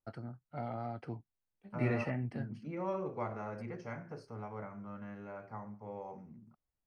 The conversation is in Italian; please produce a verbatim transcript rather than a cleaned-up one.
Tu, ah, tu, di Eh, recente? io, guarda, di recente sto lavorando nel campo